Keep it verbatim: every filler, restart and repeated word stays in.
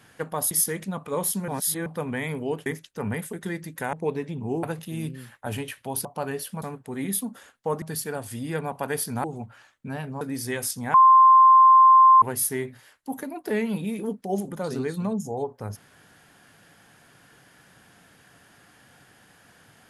já passei, sei que na próxima eu também, o outro que também foi criticar o poder de novo, para que Sim. a gente possa aparecer matando por isso, pode terceira via, não aparece nada novo, né? Não dizer assim, ah, vai ser, porque não tem, e o povo Sim, brasileiro sim. não vota.